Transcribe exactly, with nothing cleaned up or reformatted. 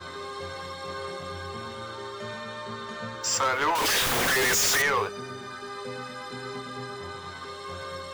Салют, перестрелы.